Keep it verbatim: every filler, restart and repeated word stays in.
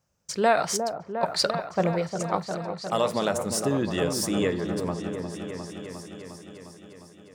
löst också, självvetenskap. Alla som har läst en studie ser ju liksom att